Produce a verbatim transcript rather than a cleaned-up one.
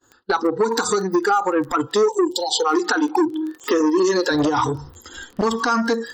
La propuesta fue criticada por el partido ultranacionalista Likud, que dirige Netanyahu. No obstante,